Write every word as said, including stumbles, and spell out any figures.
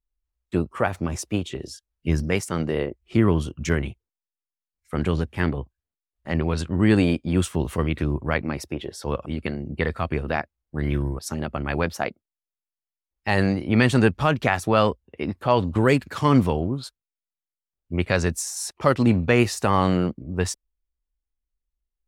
to craft my speeches is based on the hero's journey from Joseph Campbell. And it was really useful for me to write my speeches. So you can get a copy of that when you sign up on my website. And you mentioned the podcast. Well, it's called Great Convos because it's partly based on this